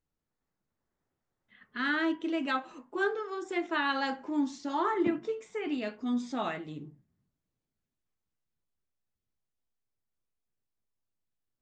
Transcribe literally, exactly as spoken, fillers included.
Ai, que legal. Quando você fala console, o que que seria console?